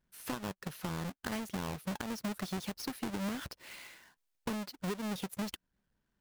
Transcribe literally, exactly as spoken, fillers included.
Fahrrad gefahren, Eislaufen, alles mögliche. Ich habe so viel gemacht und würde mich jetzt nicht